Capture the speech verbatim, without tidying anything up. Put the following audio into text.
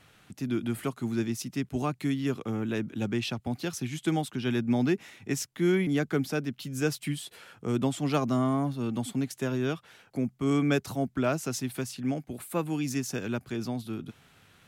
De, de fleurs que vous avez citées pour accueillir euh, l'abeille charpentière, c'est justement ce que j'allais demander. Est-ce qu'il y a comme ça des petites astuces euh, dans son jardin, euh, dans son extérieur, qu'on peut mettre en place assez facilement pour favoriser sa, la présence de... de...